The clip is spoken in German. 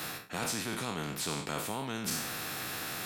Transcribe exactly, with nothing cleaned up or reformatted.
Herzlich willkommen zum Performance